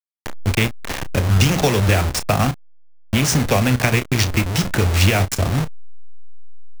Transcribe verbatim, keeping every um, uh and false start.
Okay? Dincolo de asta, ei sunt oameni care își dedică viața